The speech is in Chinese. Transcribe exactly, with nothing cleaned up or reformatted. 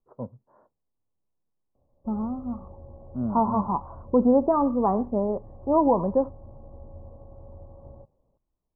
啊，嗯，好好好，我觉得这样子完全，因为我们就